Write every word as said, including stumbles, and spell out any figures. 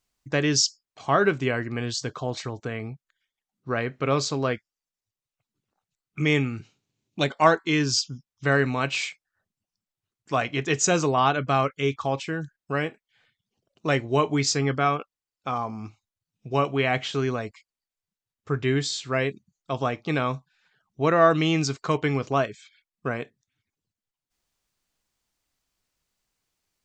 that is part of the argument, is the cultural thing, right? But also, like, I mean, like, art is very much, like, it, it says a lot about a culture, right? Like, what we sing about, um, what we actually, like, produce, right? Of, like, you know, what are our means of coping with life, right?